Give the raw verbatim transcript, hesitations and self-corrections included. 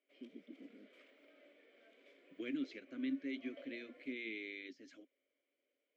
Bueno, ciertamente yo creo que es esa